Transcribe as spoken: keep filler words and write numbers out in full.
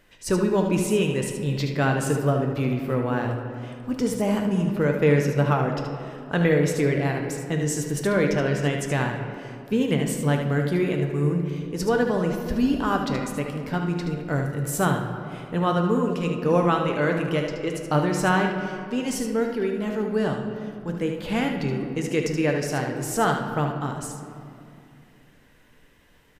So we won't be seeing this ancient goddess of love and beauty for a while. What does that mean for affairs of the heart? I'm Mary Stewart Adams, and this is the Storyteller's Night Sky. Venus, like Mercury and the Moon, is one of only three objects that can come between Earth and Sun. And while the Moon can go around the Earth and get to its other side, Venus and Mercury never will. What they can do is get to the other side of the Sun from us.